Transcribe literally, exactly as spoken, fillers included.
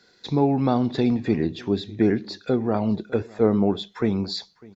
A small mountain village was built around a thermal springs.